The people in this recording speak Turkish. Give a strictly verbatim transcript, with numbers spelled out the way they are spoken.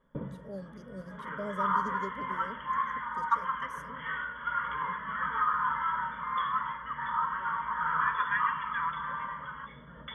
on bir, on iki, bazen biri bile buluyor. Çok geç haklısın.